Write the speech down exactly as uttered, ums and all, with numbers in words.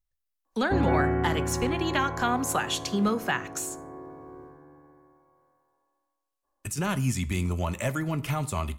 Learn more at xfinity.com slash TimoFacts. It's not easy being the one everyone counts on to